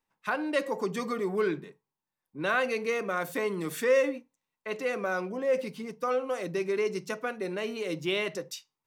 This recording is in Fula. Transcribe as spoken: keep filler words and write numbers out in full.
hande koko jogori wulde nange nge ma feñño feewi ete ma nguleki ki tolno e degereji capanɗe nayi e jeetati